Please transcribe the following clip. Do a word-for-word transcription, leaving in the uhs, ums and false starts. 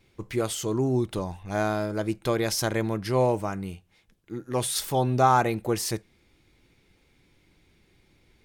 più assoluto, la, la vittoria a Sanremo Giovani, lo sfondare in quel settore